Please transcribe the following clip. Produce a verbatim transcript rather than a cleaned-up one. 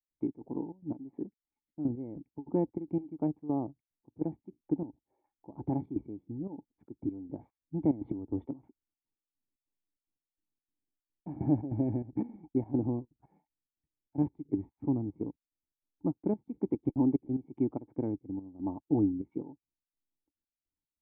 っていうところなんです。なので、僕がやってる研究開発は、プラスチックのこう新しい製品を作って世に出すみたいな仕事をしてます。いや、あの、プラスチックです。そうなんですよ。まあ、プラスチックって基本的に石油から作られているものがまあ多いんですよ。